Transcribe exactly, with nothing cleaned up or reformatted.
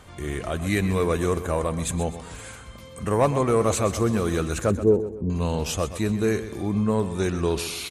eh, allí en Nueva York ahora mismo, robándole horas al sueño y al descanso, nos atiende uno de los